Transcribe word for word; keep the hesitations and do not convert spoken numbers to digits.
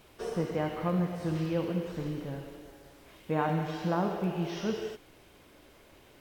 der komme zu mir und trinke. Wer an mich glaubt, wie die Schrift